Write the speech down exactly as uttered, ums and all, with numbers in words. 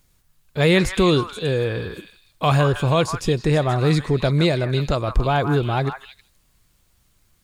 reelt stod øh, og havde forholdt sig til, at det her var en risiko, der mere eller mindre var på vej ud af markedet.